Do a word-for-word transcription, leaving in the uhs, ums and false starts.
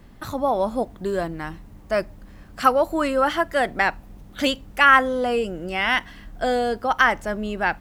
เขาบอกว่าหกเดือนนะแต่เขาก็คุยว่าถ้าเกิดแบบคลิกกันอะไรอย่างเงี้ยเออก็อาจจะมีแบบ